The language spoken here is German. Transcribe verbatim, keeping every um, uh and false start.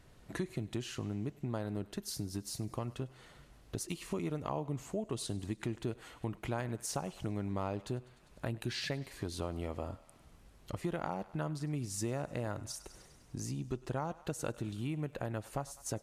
Küchentisch und inmitten meiner Notizen sitzen konnte, dass ich vor ihren Augen Fotos entwickelte und kleine Zeichnungen malte, ein Geschenk für Sonja war. Auf ihre Art nahm sie mich sehr ernst. Sie betrat das Atelier mit einer fast